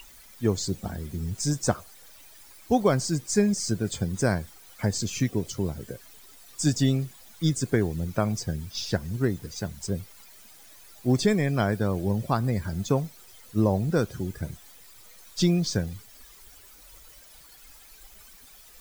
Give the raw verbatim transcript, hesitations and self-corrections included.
又是百灵之长。不管是真实的存在，还是虚构出来的，至今一直被我们当成祥瑞的象征。五千年来的文化内涵中，龙的图腾、精神、